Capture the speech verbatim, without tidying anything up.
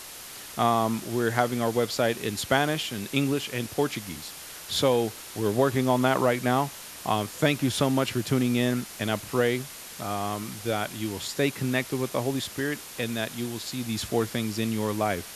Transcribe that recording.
Um, we're having our website in Spanish and English and Portuguese. So we're working on that right now. Um, thank you so much for tuning in, and I pray um, that you will stay connected with the Holy Spirit and that you will see these four things in your life.